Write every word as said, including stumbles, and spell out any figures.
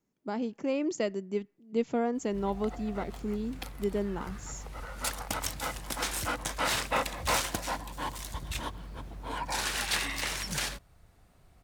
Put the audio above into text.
but he claims that the di- difference and novelty rightfully didn't last.